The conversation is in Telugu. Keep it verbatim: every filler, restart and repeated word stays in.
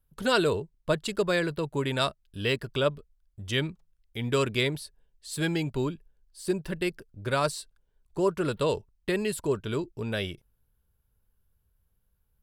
క్నాలో పచ్చిక బయళ్ళతో కూడిన lake club, gym, indoor games, swimming pool, synthetic gross కోర్టులతో tennis కోర్టులు ఉన్నాయి.